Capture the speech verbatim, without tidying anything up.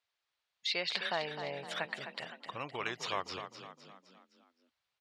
שיש לך עם יצחק ריטר? קודם כל, יצחק זה